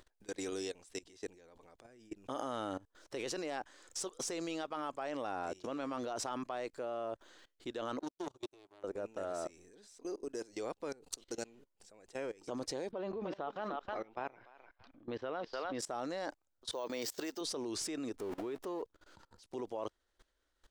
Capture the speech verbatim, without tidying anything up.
dari lo yang staycation gak ngapa-ngapain. Uh-uh. Staycation ya semi ngapa-ngapain lah. Iya. Cuman memang gak sampai ke hidangan utuh gitu ya kata. Terus lu udah jawab apa dengan sama cewek gitu? Sama cewek paling gue misalkan paling parah. Misalnya, misalnya misalnya suami istri tuh selusin gitu. Gue itu sepuluh porsi